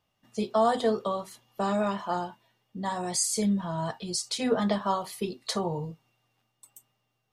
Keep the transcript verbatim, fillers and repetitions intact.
The idol of Varaha Narasimha is two and a half feet tall.